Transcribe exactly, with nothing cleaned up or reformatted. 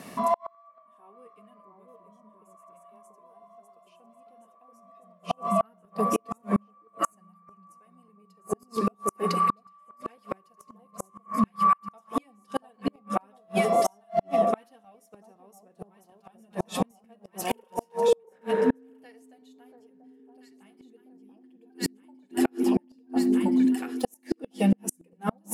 Raue Innenoberflächen, das ist das erste Mal, fast auch schon wieder nach außen kommen. Da geht es nach oben zwei Millimeter Sinnloch verdeckt. Gleich weiter zum nächsten. Gleich weiter. Auch hier dreihundert Grad. Jetzt. Weiter raus, weiter raus, weiter raus. dreihundert Geschwindigkeit. Da ist ein Steinchen. Das Steinchen wird in die Hand gedrückt. Das Steinchen kracht. Das Steinchen kracht. Das Kügelchen passt genau